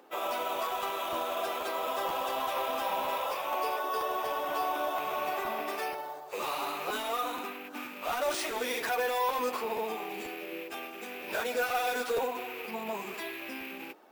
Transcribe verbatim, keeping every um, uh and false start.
白い壁の向こうに何があると思う？